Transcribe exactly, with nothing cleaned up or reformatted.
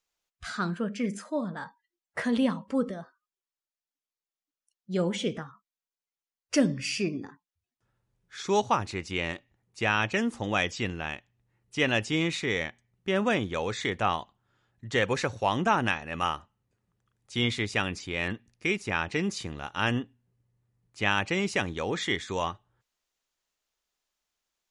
倘若治错了，可了不得。尤氏道：正是呢。说话之间，贾珍从外进来，见了金氏，便问尤氏道：这不是黄大奶奶吗？金氏向前给贾珍请了安。贾珍向尤氏说：